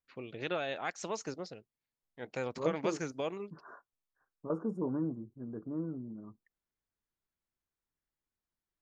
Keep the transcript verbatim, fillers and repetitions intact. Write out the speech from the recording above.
فل غير عكس فاسكيز مثلا. يعني انت لو تقارن فاسكيز فاسكيز بارنولد. فاسكيز ومندي الاثنين